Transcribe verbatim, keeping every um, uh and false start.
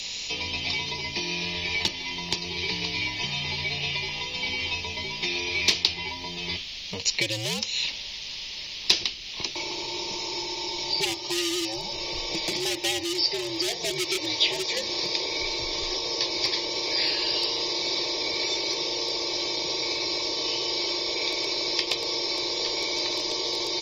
That's good enough. My battery's going dead. Let me get my charger.